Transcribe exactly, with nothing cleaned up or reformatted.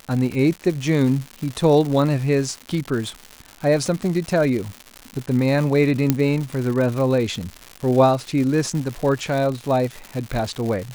On the eighth of June, he told one of his keepers, "I have something to tell you." But the man waited in vain for the revelation, for whilst he listened the poor child's life had passed away.